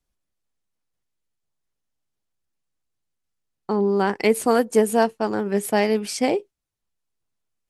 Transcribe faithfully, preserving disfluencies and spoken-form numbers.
Allah. E sonra ceza falan vesaire bir şey.